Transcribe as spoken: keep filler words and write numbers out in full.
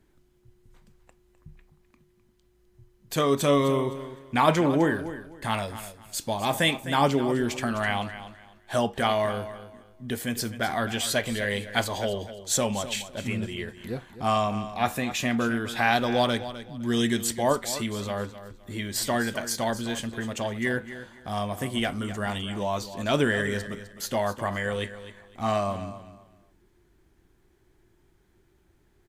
To, to Nigel Warrior kind of spot. I think Nigel Warrior's turnaround helped our defensive back, or just secondary as a whole, so much at the end of the year. Yeah. Um, I think Schamberger's had a lot of really good sparks. He was our he was started at that star position pretty much all year. Um, I think he got moved around and utilized in other areas, but star primarily. Um,